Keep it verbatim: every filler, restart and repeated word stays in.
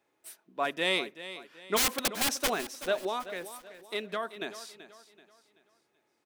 by day, nor for the pestilence that walketh in darkness,